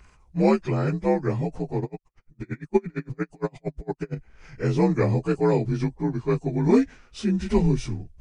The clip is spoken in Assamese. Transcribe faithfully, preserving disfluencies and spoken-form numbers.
মই ক্লায়েণ্টৰ গ্ৰাহকসকলক দেৰিকৈ ডেলিভাৰী কৰা সম্পৰ্কে এজন গ্ৰাহকে কৰা অভিযোগটোৰ বিষয়ে ক'বলৈ চিন্তিত হৈছো।